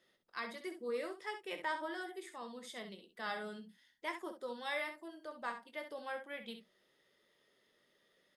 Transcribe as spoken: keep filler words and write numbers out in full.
আর যদি হয়েও থাকে তাহলে আর কি সমস্যা নেই, কারণ দেখো তোমার এখন তো বাকিটা তোমার উপরে